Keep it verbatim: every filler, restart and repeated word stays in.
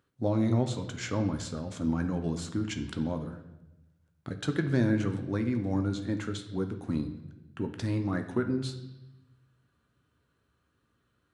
longing also to show myself and my noble escutcheon to mother. I took advantage of Lady Lorna's interest with the Queen to obtain my acquittance